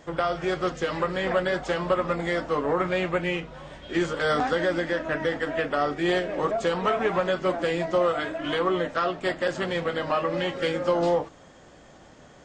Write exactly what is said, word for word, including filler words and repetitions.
डाल दिए तो चैम्बर नहीं बने, चैम्बर बन गए तो रोड नहीं बनी। इस जगह जगह खड्डे करके डाल दिए और चैम्बर भी बने तो कहीं तो लेवल निकाल के कैसे नहीं बने मालूम नहीं, कहीं तो वो